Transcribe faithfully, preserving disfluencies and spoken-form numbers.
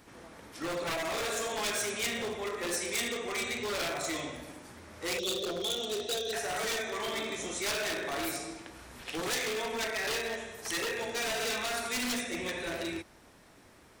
Los trabajadores somos el cimiento, el cimiento político de la nación. En nuestras manos está el desarrollo económico y social del país. Por ello no flaquearemos, seremos cada día más firmes en nuestra actividad.